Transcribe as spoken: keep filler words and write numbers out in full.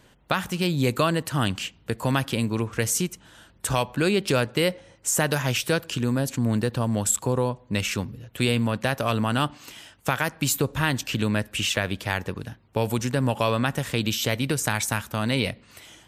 وقتی که یگان تانک به کمک این گروه رسید، تابلوی جاده صد و هشتاد کیلومتر مونده تا مسکو رو نشون میده. توی این مدت آلمانا فقط بیست و پنج کیلومتر پیشروی کرده بودن. با وجود مقاومت خیلی شدید و سرسختانه